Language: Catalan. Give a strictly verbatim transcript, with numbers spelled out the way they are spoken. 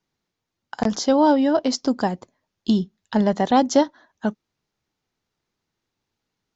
El seu avió és tocat i, en l'aterratge, el